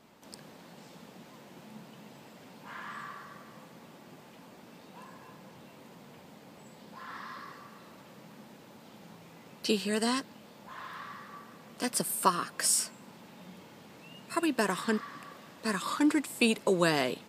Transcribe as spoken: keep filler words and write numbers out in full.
Do you hear that? That's a fox. Probably about a hundred, about a hundred feet away.